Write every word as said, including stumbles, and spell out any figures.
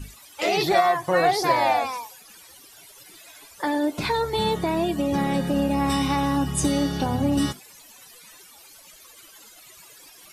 Asia Versus. Oh, tell me, baby, why did I have to fall in?